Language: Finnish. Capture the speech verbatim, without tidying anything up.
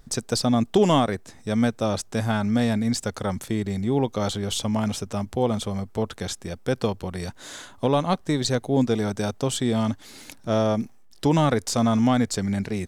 Sitten sanan tunarit ja me taas tehdään meidän Instagram-feediin julkaisu, jossa mainostetaan Puolen Suomen podcastia Petopodia. Ollaan aktiivisia kuuntelijoita ja tosiaan ää, tunarit-sanan mainitseminen riittää.